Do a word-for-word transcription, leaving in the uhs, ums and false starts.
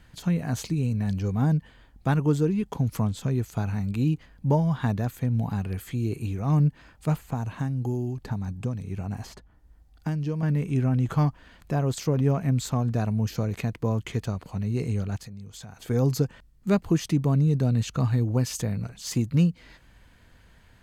مقصدهای اصلی این انجمن برگزاری کنفرانس‌های فرهنگی با هدف معرفی ایران و فرهنگ و تمدن ایران است. انجمن ایرانیکا در استرالیا امسال در مشارکت با کتابخانه ایالت نیو ساوت ویلز و پشتیبانی دانشگاه وسترن سیدنی